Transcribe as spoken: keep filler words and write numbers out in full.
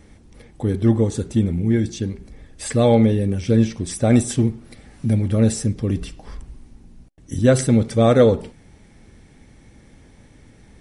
koji je drugao za Tinom Ujovićem, slao me je na željezničku stanicu da mu donesem Politiku. I ja sam otvarao